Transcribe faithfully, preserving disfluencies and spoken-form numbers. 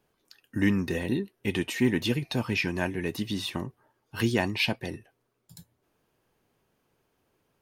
L'une d'elles est de tuer le directeur régional de la division, Ryan Chappell.